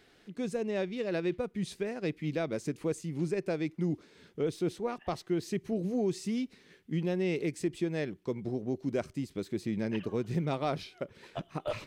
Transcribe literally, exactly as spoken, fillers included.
quelques années à Vire, elle n'avait pas pu se faire. Et puis là, bah, cette fois-ci, vous êtes avec nous euh, ce soir parce que c'est pour vous aussi une année exceptionnelle, comme pour beaucoup d'artistes, parce que c'est une année de redémarrage